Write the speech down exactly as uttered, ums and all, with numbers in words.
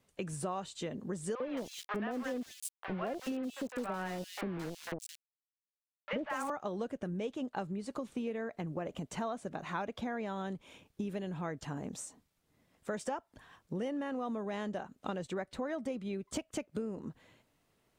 exhaustion, resilience, remembrance, and what it means to survive in the This hour, a look at the making of musical theater and what it can tell us about how to carry on even in hard times. First up, Lin-Manuel Miranda on his directorial debut, Tick, Tick, Boom.